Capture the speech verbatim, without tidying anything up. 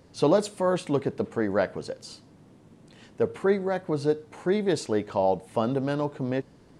So let's first look at the prerequisites. The prerequisite, previously called Fundamental Commission